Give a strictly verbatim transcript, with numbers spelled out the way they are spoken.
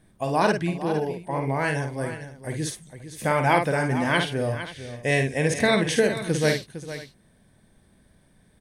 a lot of people, lot of people online have like, I guess, I guess found out that I'm in Nashville, and and it's kind of a trip because like, because like.